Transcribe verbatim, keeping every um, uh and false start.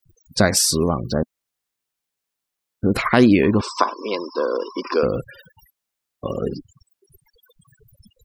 在失望，在，可是它也有一个反面的一个呃